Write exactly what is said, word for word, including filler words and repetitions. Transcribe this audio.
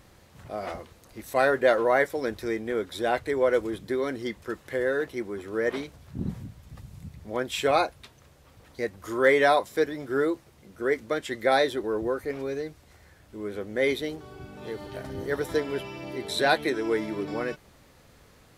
Uh, he fired that rifle until he knew exactly what it was doing. He prepared, he was ready. One shot. He had great outfitting group, great bunch of guys that were working with him. It was amazing. It, everything was exactly the way you would want it.